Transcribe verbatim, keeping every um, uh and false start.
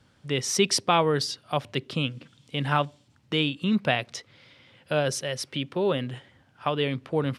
the six powers of the king and how they impact us as people and how they're important